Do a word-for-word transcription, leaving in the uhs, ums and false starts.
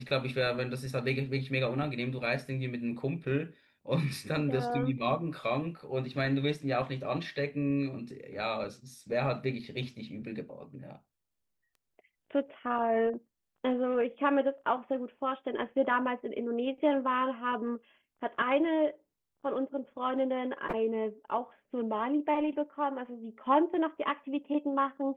Ich glaube, ich wäre, wenn das ist halt wirklich, wirklich mega unangenehm. Du reist irgendwie mit einem Kumpel und dann wirst du Ja. irgendwie magenkrank und ich meine, du willst ihn ja auch nicht anstecken und ja, es, es wäre halt wirklich richtig übel geworden, ja. Total. Also ich kann mir das auch sehr gut vorstellen. Als wir damals in Indonesien waren, haben, hat eine von unseren Freundinnen eine auch so ein Mali Belly bekommen. Also sie konnte noch die Aktivitäten machen,